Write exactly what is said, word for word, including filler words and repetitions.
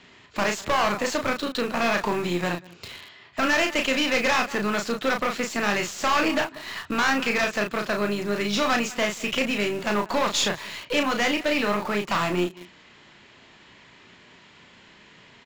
fare sport e soprattutto imparare a convivere. È una rete che vive grazie ad una struttura professionale solida, ma anche grazie al protagonismo dei giovani stessi che diventano coach e modelli per i loro coetanei.